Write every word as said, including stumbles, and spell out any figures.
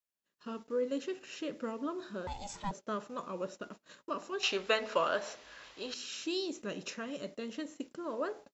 her relationship problem, her is her stuff, not our stuff. What for she vent for us? Is she is like trying attention seeker or what?